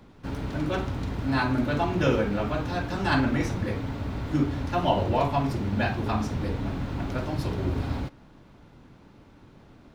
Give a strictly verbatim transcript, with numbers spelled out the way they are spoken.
มันก็งานมันก็ต้องเดินแล้วก็ถ้าถ้างานมันไม่สำเร็จคือถ้าหมอบอกว่าความสมบูรณ์แบบคือความสำเร็จมันมันก็ต้องสมบูรณ์